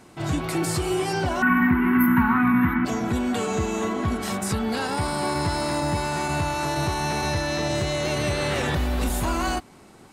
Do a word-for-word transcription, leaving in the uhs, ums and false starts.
You can see it out the window tonight. If I